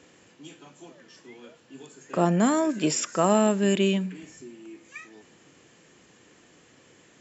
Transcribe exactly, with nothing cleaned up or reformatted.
канал дискавери